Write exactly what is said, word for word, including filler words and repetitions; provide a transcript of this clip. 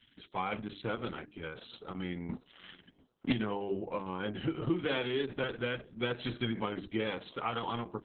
it's five to seven, I guess. I mean, you know, uh, and who, who that is, that that that's just anybody's guess. I don't I don't